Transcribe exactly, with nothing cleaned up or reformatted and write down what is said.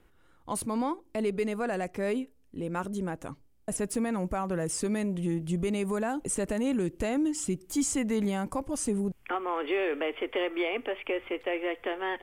En ce moment, elle est bénévole à l'accueil les mardis matins. Cette semaine, on parle de la semaine du, du bénévolat. Cette année, le thème, c'est tisser des liens. Qu'en pensez-vous? Oh mon Dieu, ben c'est très bien parce que c'est exactement